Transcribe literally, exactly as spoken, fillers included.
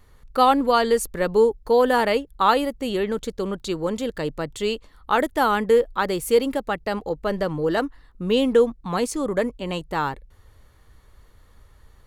Cornwallis பிரபு கோலாரை ஆயிரத்தி எழுநூற்றி தொண்ணூற்றி ஒன்றில் கைப்பற்றி, அடுத்த ஆண்டு அதை செரிங்கபட்டம் ஒப்பந்தம் மூலம் மீண்டும் மைசூருடன் இணைத்தார்.